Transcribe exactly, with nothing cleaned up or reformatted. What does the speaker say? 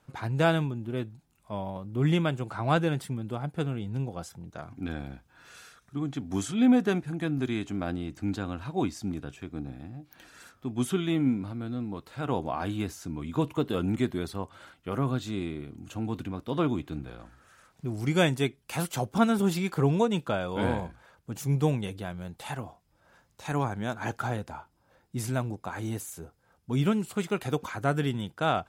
반대하는 분들의 어, 논리만 좀 강화되는 측면도 한편으로 있는 것 같습니다. 네. 그리고 이제 무슬림에 대한 편견들이 좀 많이 등장을 하고 있습니다. 최근에. 또 무슬림 하면은 뭐 테러, 뭐 아이에스 뭐 이것과 또 연계돼서 여러 가지 정보들이 막 떠돌고 있던데요. 근데 우리가 이제 계속 접하는 소식이 그런 거니까요. 네. 뭐 중동 얘기하면 테러, 테러하면 알카에다, 이슬람국가 아이에스 뭐 이런 소식을 계속 받아들이니까